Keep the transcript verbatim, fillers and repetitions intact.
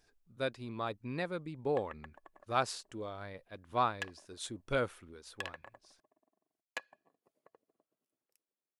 that he might never be born. Thus do I advise the superfluous ones.